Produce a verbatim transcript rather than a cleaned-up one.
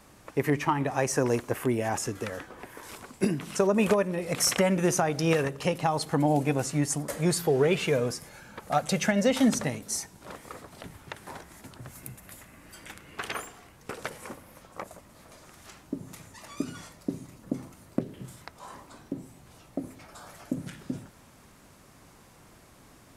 if you're trying to isolate the free acid there. So let me go ahead and extend this idea that kcals per mole give us use, useful ratios uh, to transition states.